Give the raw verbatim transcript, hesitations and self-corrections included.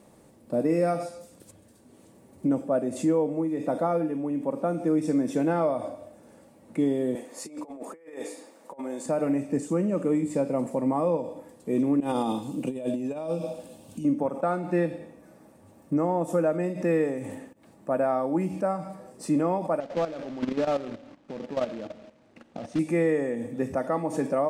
tareas. Nos pareció muy destacable, muy importante. Hoy se mencionaba que cinco mujeres comenzaron este sueño que hoy se ha transformado en una realidad importante, no solamente para Huista, sino para toda la comunidad portuaria. Así que destacamos el trabajo